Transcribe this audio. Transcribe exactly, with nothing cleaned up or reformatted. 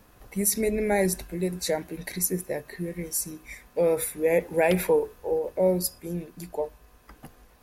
This minimized bullet jump increases the accuracy of rifle, all else being equal.